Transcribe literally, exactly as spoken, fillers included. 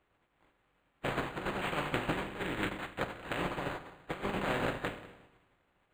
Das ist in der Schachtel nicht möglich.